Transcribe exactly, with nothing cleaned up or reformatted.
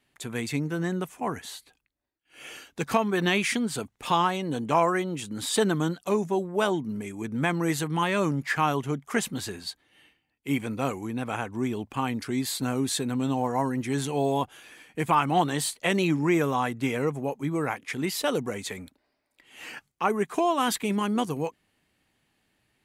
cultivating than in the forest. The combinations of pine and orange and cinnamon overwhelmed me with memories of my own childhood Christmases, even though we never had real pine trees, snow, cinnamon or oranges, or, if I'm honest, any real idea of what we were actually celebrating. I recall asking my mother what